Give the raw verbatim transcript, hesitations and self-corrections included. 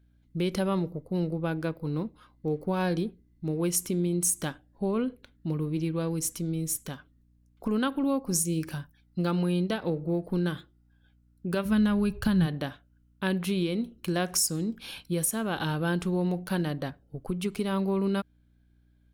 beetaba mu kukungubaga kuno okwali mu Westminster Hall mu lubiri lwa Westminster. Ku lunaku lw'okuziika nga mwenda ogwokuna, Gavana w'e Canada Adrienne Clarkson yasaba abantu b'omu Canada okujjukiranga olunaku